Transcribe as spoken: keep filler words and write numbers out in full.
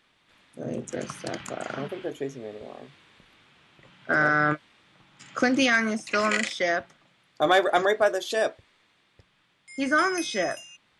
Let me dress up. Uh, I don't think they're chasing me anymore. Um, Clintian is still on the ship. I'm right, I'm right by the ship. He's on the ship.